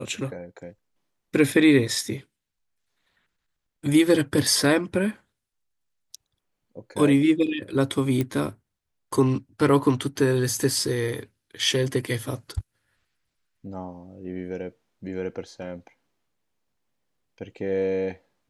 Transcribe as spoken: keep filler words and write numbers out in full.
Ok, ok. Preferiresti vivere per sempre Ok. o rivivere la tua vita, con- però con tutte le stesse scelte che hai fatto? No, di vivere, vivere per sempre. Perché